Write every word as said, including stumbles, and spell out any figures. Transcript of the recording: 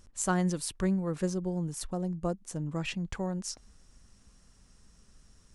Signs of spring were visible in the swelling buds and rushing torrents.